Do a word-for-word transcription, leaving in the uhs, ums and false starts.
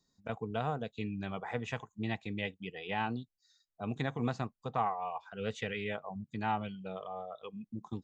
باكلها، لكن ما بحبش اكل منها كميه كبيره يعني. آه، ممكن اكل مثلا قطع حلويات شرقيه، او ممكن اعمل آه، ممكن